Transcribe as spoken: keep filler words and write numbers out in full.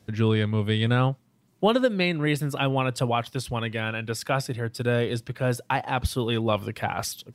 the Julia movie, you know? One of the main reasons I wanted to watch this one again and discuss it here today is because I absolutely love the cast.